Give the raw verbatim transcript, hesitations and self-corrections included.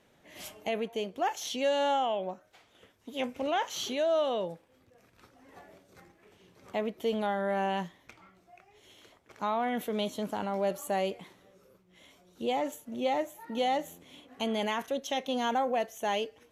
Everything. Bless you. Yeah, bless you. Everything are, uh, all our information's on our website. Yes, yes, yes. And then after checking out our website,